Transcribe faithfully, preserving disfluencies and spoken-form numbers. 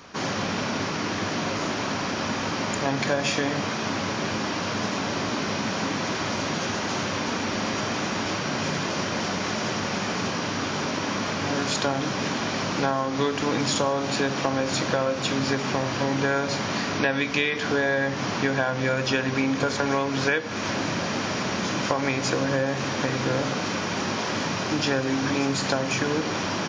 Lancashire, it's done. Now go to install zip from S D card, choose zip from folders, navigate where you have your Jelly Bean custom ROM zip. For me it's over here, there you go, Jelly Bean statue.